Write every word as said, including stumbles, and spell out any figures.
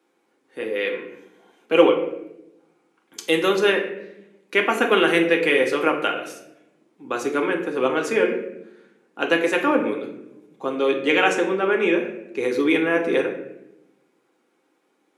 Eh, pero bueno, entonces, ¿qué pasa con la gente que son raptadas? Básicamente se van al cielo hasta que se acaba el mundo. Cuando llega la segunda venida, que Jesús viene a la tierra,